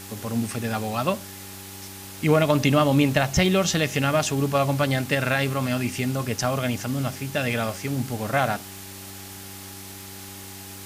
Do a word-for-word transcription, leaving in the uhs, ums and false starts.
por un bufete de abogado. Y bueno, continuamos. Mientras Taylor seleccionaba a su grupo de acompañantes, Ray bromeó diciendo que estaba organizando una cita de graduación un poco rara.